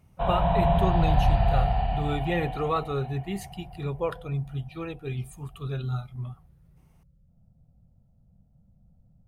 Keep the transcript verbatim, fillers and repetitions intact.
Scappa e torna in città, dove viene trovato dai tedeschi che lo portano in prigione per il furto dell'arma.